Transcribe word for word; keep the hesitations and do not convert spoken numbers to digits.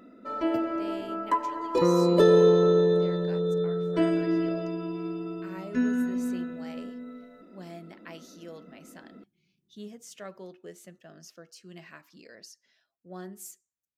they naturally assume their guts are forever healed. I was the same way when I healed my son. He had struggled with symptoms for two and a half years. Once